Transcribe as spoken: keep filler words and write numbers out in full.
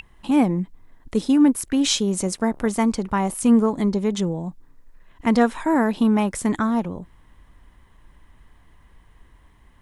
him, the human species is represented by a single individual, and of her he makes an idol.